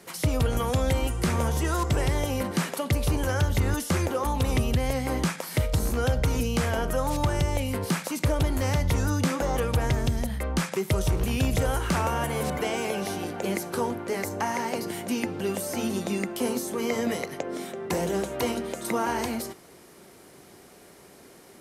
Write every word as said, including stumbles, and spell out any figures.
She was lonely cause you pain. Don't think she loves you, she don't mean it. Just look the other way. She's coming at you, you better run before she leaves your heart in vain. She is cold as ice, deep blue sea, you can't swim in. Better think twice.